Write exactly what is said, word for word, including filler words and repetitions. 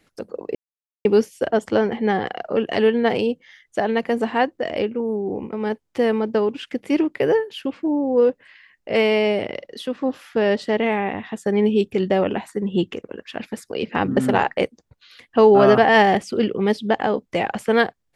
بص اصلا احنا قل- قالوا لنا ايه، سألنا كذا حد قالوا ما ت- ما تدوروش كتير وكده، شوفوا اه شوفوا في شارع حسنين هيكل ده ولا حسين هيكل ولا مش عارفه اسمه ايه، في عباس امم. العقاد. هو ده اه. بقى سوق القماش بقى وبتاع. اصلا انا